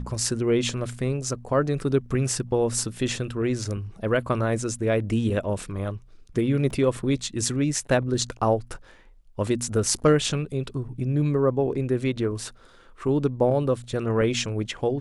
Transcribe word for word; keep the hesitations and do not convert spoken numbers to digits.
consideration of things according to the principle of sufficient reason, I recognize as the idea of man, the unity of which is re-established out of its dispersion into innumerable individuals through the bond of generation which holds